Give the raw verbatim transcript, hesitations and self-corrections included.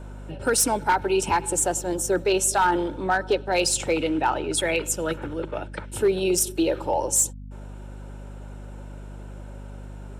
Personal property tax assessments are based on market price trade-in values, right? So like the Blue Book for used vehicles.